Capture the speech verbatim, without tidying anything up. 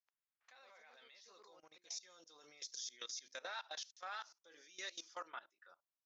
Cada vegada més la comunicació entre l'administració i el ciutadà es fa per via informàtica.